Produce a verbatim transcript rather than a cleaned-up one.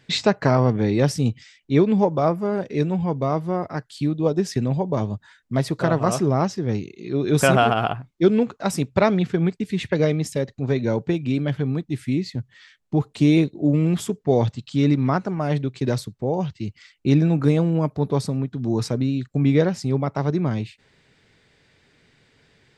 Destacava, velho. E assim, eu não roubava, eu não roubava a kill do A D C, não roubava. Mas se o cara Aham. vacilasse, velho, eu, eu sempre, eu nunca, assim, pra mim foi muito difícil pegar M sete com Veigar. Eu peguei, mas foi muito difícil, porque um suporte que ele mata mais do que dá suporte, ele não ganha uma pontuação muito boa, sabe? E comigo era assim, eu matava demais.